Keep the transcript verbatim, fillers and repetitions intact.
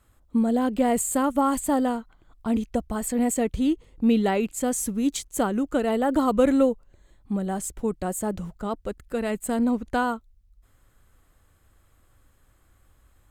मला गॅसचा वास आला आणि तपासण्यासाठी मी लाईटचा स्विच चालू करायला घाबरलो. मला स्फोटाचा धोका पत्करायचा नव्हता.